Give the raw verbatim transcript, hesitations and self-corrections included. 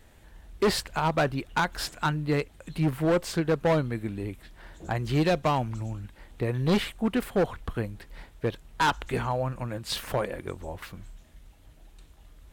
Ist aber die Axt an der, die Wurzel der Bäume gelegt, ein jeder Baum nun, der nicht gute Frucht bringt, wird abgehauen und ins Feuer geworfen.